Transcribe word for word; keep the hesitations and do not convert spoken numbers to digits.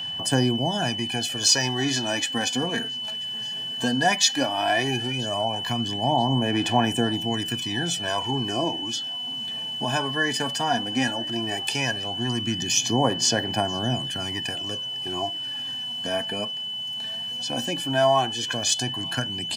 I'll tell you why, because for the same reason I expressed earlier. The next guy who, you know, comes along, maybe twenty, thirty, forty, fifty years from now, who knows, will have a very tough time. Again, opening that can, it'll really be destroyed the second time around, trying to get that lip, you know, back up. So I think from now on, I'm just going to stick with cutting the